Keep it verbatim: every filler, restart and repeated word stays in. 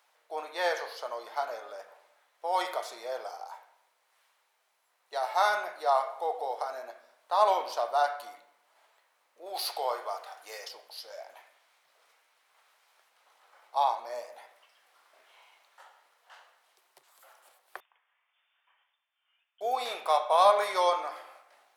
kun Jeesus sanoi hänelle, poikasi elää. Ja hän ja koko hänen talonsa väki uskoivat Jeesukseen. Aamen. Kuinka paljon